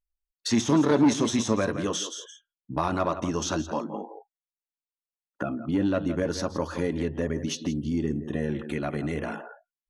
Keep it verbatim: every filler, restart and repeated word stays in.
Si son remisos y soberbios, van abatidos al polvo. También la diversa progenie debe distinguir entre el que la venera